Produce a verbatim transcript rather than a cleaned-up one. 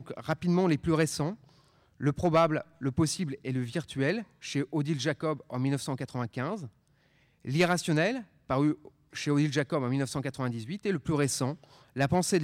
Rapidement, les plus récents, le probable, le possible et le virtuel, chez Odile Jacob en mille neuf cent quatre-vingt-quinze, l'irrationnel, paru chez Odile Jacob en mille neuf cent quatre-vingt-dix-huit, et le plus récent, la pensée de